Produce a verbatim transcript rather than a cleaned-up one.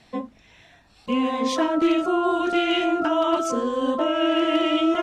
天上的父亲到慈悲呀，